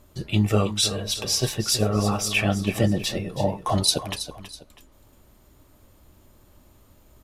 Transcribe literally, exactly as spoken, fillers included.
invokes a specific Zoroastrian divinity or concept.